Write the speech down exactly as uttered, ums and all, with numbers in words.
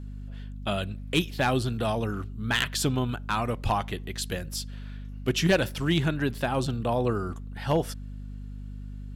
an eight thousand dollars maximum out-of-pocket expense, but you had a three hundred thousand dollars health